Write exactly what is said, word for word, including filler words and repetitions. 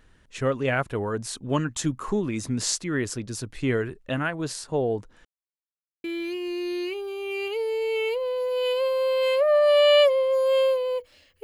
Shortly afterwards, one or two coolies mysteriously disappeared, and I was told,